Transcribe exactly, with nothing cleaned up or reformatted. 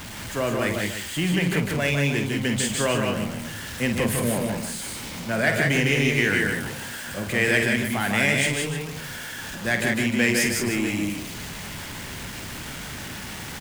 struggling. She's been complaining that you've been struggling in performance. Now, that could be in any area. Okay, that could be financially. That could be basically